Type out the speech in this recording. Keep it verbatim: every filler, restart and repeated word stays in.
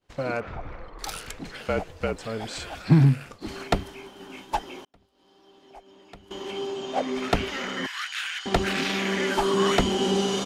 Bad. Bad, bad times.